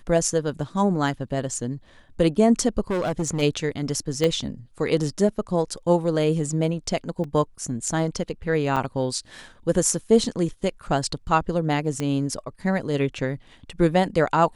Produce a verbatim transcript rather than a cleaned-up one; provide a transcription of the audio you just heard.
expressive of the home life of Edison, but again typical of his nature and disposition, for it is difficult to overlay his many technical books and scientific periodicals with a sufficiently thick crust of popular magazines or current literature to prevent their out